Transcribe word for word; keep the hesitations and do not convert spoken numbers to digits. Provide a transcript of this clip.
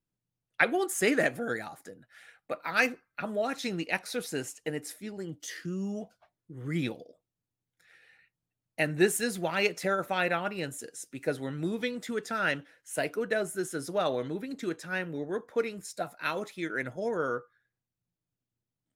I won't say that very often, but I I'm watching The Exorcist and it's feeling too real. And this is why it terrified audiences, because we're moving to a time, Psycho does this as well, we're moving to a time where we're putting stuff out here in horror